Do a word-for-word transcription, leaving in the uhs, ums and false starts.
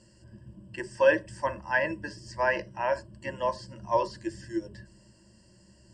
gefolgt von ein bis zwei Artgenossen ausgeführt.